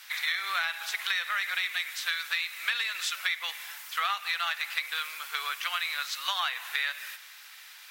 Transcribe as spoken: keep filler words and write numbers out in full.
Thank you, and particularly a very good evening to the millions of people throughout the United Kingdom who are joining us live here